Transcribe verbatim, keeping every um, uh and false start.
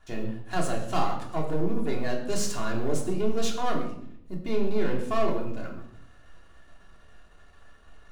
As I thought, of their moving at this time was the English army, it being near and following them.